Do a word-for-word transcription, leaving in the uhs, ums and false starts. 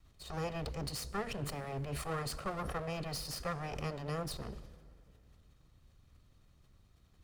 related a dispersion theory before his coworker made his discovery and announcement.